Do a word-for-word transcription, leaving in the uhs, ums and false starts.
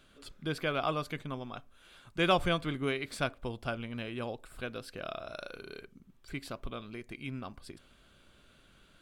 Det ska det, alla ska kunna vara med. Det är därför jag inte vill gå exakt på hur tävlingen är. Jag och Fredde ska fixa på den lite innan precis.